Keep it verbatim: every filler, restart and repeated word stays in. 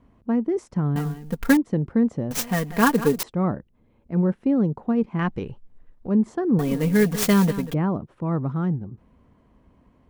By this time, the prince and princess had got a good start and were feeling quite happy, when suddenly they heard the sound of a gallop far behind them.